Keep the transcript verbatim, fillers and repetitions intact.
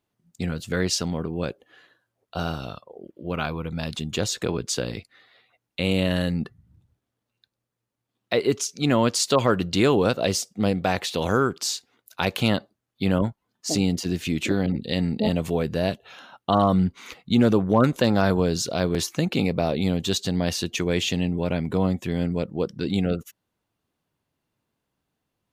You know, it's very similar to what uh, what I would imagine Jessica would say. And it's, you know, it's still hard to deal with. I, my back still hurts. I can't, you know, see into the future and, and, and avoid that. Um, you know, the one thing I was, I was thinking about, you know, just in my situation and what I'm going through and what, what the, you know,